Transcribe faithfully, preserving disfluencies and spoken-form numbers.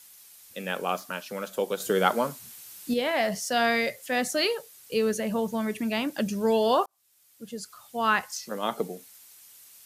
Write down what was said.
in that last match. You want to talk us through that one? Yeah. So firstly, it was a Hawthorn Richmond game, a draw, which is quite remarkable.